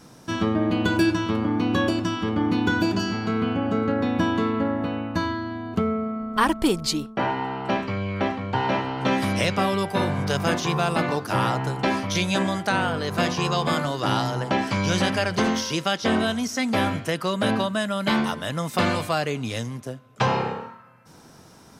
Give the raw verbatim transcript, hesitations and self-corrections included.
Arpeggi. E Paolo Conte faceva l'avvocato, Cigno Montale faceva un manovale, Giuseppe Carducci faceva l'insegnante, come come non è, a me non fanno fare niente.